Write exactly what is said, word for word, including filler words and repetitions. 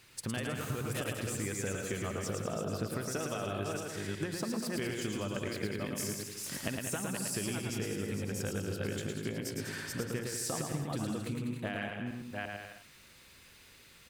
To me, I don't like to see a self if you're not a self-biologist. But for a self-biologist, there's something spiritual about that experience. And it sounds silly to say looking at a cell as a spiritual experience, but there's something to looking at that